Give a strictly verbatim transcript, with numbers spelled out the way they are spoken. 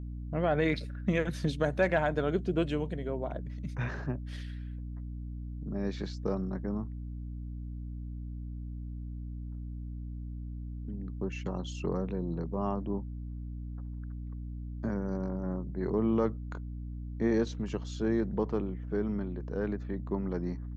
عيب عليك. مش محتاجة حد، لو جبت دوج ممكن يجاوب عادي. ماشي استنى كده، نخش على السؤال اللي بعده. آه بيقول لك ايه اسم شخصية بطل الفيلم اللي اتقالت فيه الجملة دي؟